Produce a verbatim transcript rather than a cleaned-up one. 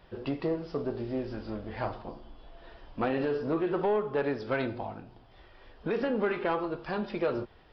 The details of the diseases will be helpful. Mind you, just look at the board, that is very important. Listen very carefully to the pemphigus.